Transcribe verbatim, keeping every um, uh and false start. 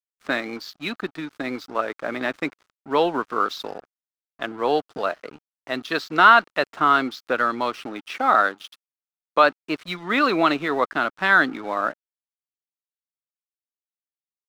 things, you could do things like, I mean, I think role reversal and role play, and just not at times that are emotionally charged, but if you really want to hear what kind of parent you are,